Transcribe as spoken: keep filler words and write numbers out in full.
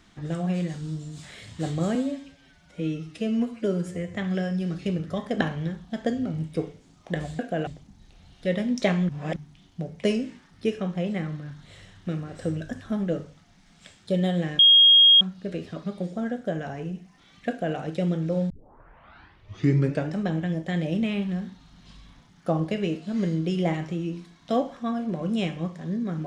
lâu hay là làm mới á, thì cái mức lương sẽ tăng lên, nhưng mà khi mình có cái bằng á, nó tính bằng chục đồng rất là lâu, cho đến trăm một tiếng, chứ không thể nào mà mà mà thường là ít hơn được. Cho nên là cái việc học nó cũng có rất là lợi, rất là lợi cho mình luôn. Khi mình cầm tấm bằng ra người ta nể nang nữa. Còn cái việc đó mình đi làm thì tốt thôi, mỗi nhà mỗi cảnh mà